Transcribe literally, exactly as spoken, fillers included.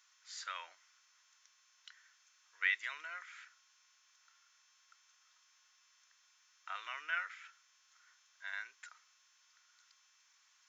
So, radial nerve, ulnar nerve, and